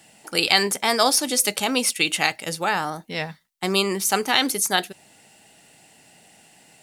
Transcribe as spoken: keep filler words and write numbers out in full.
And and also just a chemistry check as well. Yeah. I mean, sometimes it's not